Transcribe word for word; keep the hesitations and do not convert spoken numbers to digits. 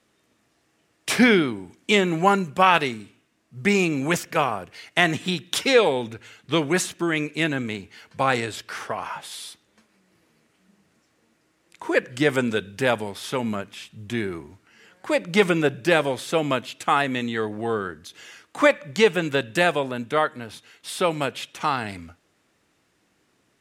two in one body, being with God. And he killed the whispering enemy by his cross. Quit giving the devil so much due. Quit giving the devil so much time in your words. Quit giving the devil and darkness so much time